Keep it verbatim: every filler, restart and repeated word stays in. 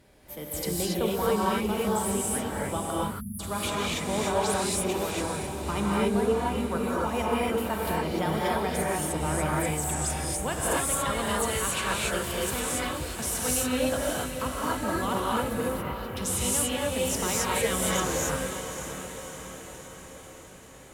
To make the wine secret while Russia controlled our society by moonlight, we were quietly perfecting the delicate recipes of our ancestors. What sonic elements actually face a swinging wheel, upward melodic movement, casino-inspired sound.